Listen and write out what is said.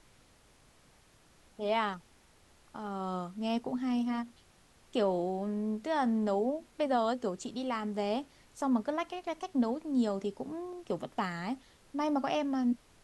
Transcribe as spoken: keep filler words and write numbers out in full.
Thế à? Ờ, nghe cũng hay ha. Kiểu tức là nấu bây giờ ấy, kiểu chị đi làm về ấy, xong mà cứ lách cách lách cách nấu nhiều thì cũng kiểu vất vả ấy. May mà có em mà